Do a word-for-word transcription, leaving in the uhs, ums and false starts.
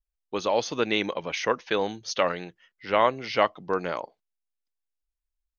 was also the name of a short film starring Jean-Jacques Burnel.